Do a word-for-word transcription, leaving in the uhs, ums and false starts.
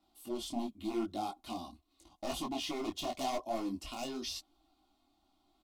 full sneak gear dot com. Also be sure to check out our entire